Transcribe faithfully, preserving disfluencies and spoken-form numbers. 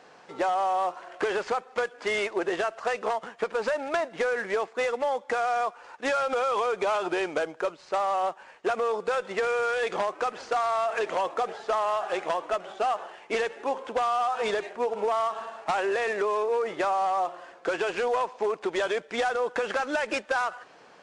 Que je sois petit ou déjà très grand, je peux aimer Dieu, lui offrir mon cœur. Dieu me regardait même comme ça. L'amour de Dieu est grand comme ça, est grand comme ça, est grand comme ça. Il est pour toi, il est pour moi. Alléluia. Que je joue au foot ou bien du piano, que je garde la guitare.